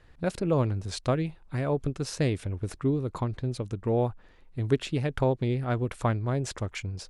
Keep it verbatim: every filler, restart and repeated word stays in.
Left alone in the study, I opened the safe and withdrew the contents of the drawer in which he had told me I would find my instructions.